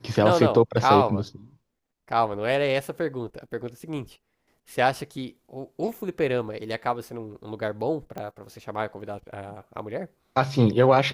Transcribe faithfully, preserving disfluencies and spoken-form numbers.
Que se ela não, aceitou não, pra calma, sair com você. Calma, não era essa a pergunta. A pergunta é a seguinte. Você acha que o, o fliperama, ele acaba sendo um, um lugar bom pra, pra você chamar e convidar a, a mulher? Assim, eu acho,